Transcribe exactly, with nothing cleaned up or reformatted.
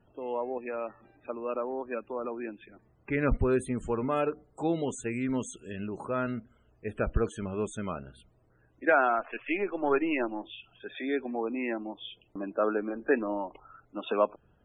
A vos y a saludar a vos y a toda la audiencia. ¿Qué nos podés informar? ¿Cómo seguimos en Luján estas próximas dos semanas? Mirá, se sigue como veníamos, se sigue como veníamos. Lamentablemente no no se va a